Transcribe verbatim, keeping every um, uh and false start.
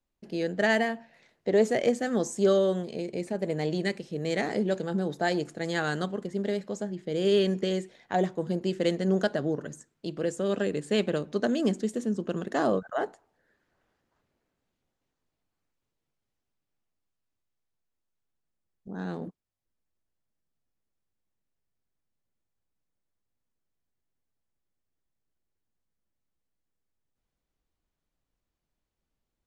que yo entrara, pero esa, esa emoción, e- esa adrenalina que genera es lo que más me gustaba y extrañaba, ¿no? Porque siempre ves cosas diferentes, hablas con gente diferente, nunca te aburres. Y por eso regresé, pero tú también estuviste en supermercado, ¿verdad? Wow.